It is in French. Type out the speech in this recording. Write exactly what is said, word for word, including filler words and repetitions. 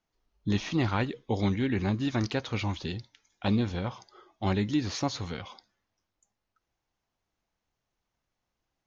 Les funérailles auront lieu le lundi vingt-quatre janvier, à neuf heures, en l'église Saint-Sauveur.